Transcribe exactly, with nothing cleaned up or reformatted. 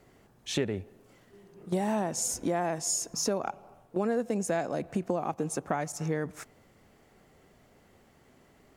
shitty. Yes, yes. So one of the things that like people are often surprised to hear